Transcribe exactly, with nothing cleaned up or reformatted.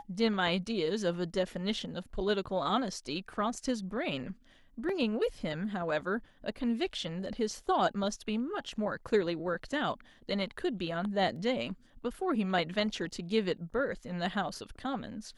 Dim ideas of a definition of political honesty crossed his brain, bringing with him, however, a conviction that his thought must be much more clearly worked out than it could be on that day, before he might venture to give it birth in the House of Commons,